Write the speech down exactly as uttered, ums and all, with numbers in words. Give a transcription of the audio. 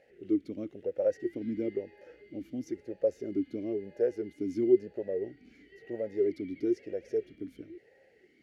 au doctorat qu'on préparait. Ce qui est formidable en, en France, c'est que tu peux passer un doctorat ou une thèse, même si tu as zéro diplôme avant, tu trouves un directeur de thèse qui l'accepte, tu peux le faire.